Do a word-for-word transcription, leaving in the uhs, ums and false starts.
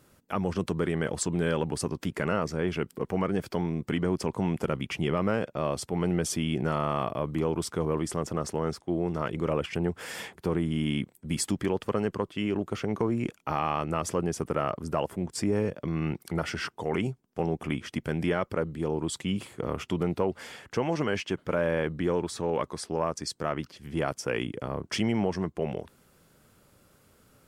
a možno to berieme osobne, lebo sa to týka nás, hej, že pomerne v tom príbehu celkom teda vyčnievame. Spomeňme si na bieloruského veľvyslanca na Slovensku, na Igora Leščeňu, ktorý vystúpil otvorene proti Lukašenkovi a následne sa teda vzdal funkcie. Naše školy ponúkli štipendia pre bieloruských študentov. Čo môžeme ešte pre Bielorusov ako Slováci spraviť viacej? Čím im môžeme pomôcť?